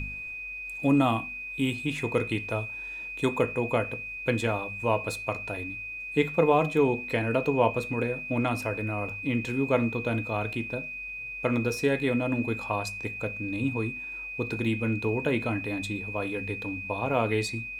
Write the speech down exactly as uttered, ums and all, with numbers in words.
ਉਹਨਾਂ ਇਹੀ ਸ਼ੁਕਰ ਕੀਤਾ ਕਿ ਉਹ ਘੱਟੋ ਘੱਟ ਪੰਜਾਬ ਵਾਪਸ ਪਰਤ ਆਏ ਨੇ। ਇੱਕ ਪਰਿਵਾਰ ਜੋ ਕੈਨੇਡਾ ਤੋਂ ਵਾਪਸ ਮੁੜਿਆ, ਉਹਨਾਂ ਸਾਡੇ ਨਾਲ ਇੰਟਰਵਿਊ ਕਰਨ ਤੋਂ ਤਾਂ ਇਨਕਾਰ ਕੀਤਾ, ਪਰ ਮੈਂ ਦੱਸਿਆ ਕਿ ਉਹਨਾਂ ਨੂੰ ਕੋਈ ਖਾਸ ਦਿੱਕਤ ਨਹੀਂ ਹੋਈ। ਉਹ ਤਕਰੀਬਨ ਦੋ ਢਾਈ ਘੰਟਿਆਂ 'ਚ ਹੀ ਹਵਾਈ ਅੱਡੇ ਤੋਂ ਬਾਹਰ ਆ ਗਏ ਸੀ